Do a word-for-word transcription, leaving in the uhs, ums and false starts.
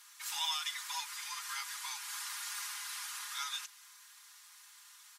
fall out of your boat, you want to grab your boat. Rather than